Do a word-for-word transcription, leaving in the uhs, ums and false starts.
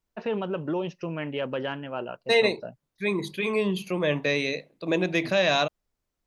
या फिर मतलब ब्लो इंस्ट्रूमेंट या बजाने वाला नहीं कैसा नहीं, होता है? स्ट्रिंग स्ट्रिंग इंस्ट्रूमेंट है ये, तो मैंने देखा है यार।